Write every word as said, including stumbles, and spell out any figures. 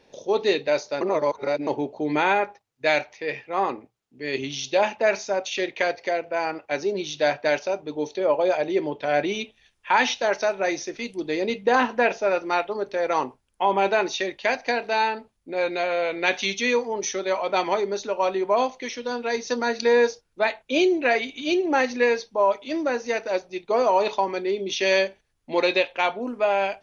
خود دستانداران حکومت در تهران به هجده درصد شرکت کردن. از این هجده درصد به گفته آقای علی مطهری هشت درصد رئیس سفید بوده، یعنی ده درصد از مردم تهران آمدن شرکت کردن. نتیجه اون شده آدم‌های مثل قالیباف که شدن رئیس مجلس و این رئی... این مجلس با این وضعیت از دیدگاه آقای خامنه‌ای میشه مورد قبول و